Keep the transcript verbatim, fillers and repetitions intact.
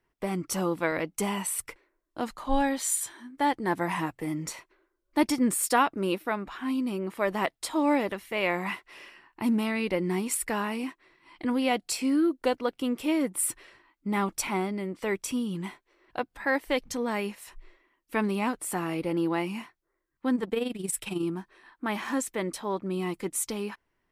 bent over a desk. Of course, that never happened. That didn't stop me from pining for that torrid affair. I married a nice guy, and we had two good-looking kids, now ten and thirteen. A perfect life. From the outside, anyway. When the babies came, my husband told me I could stay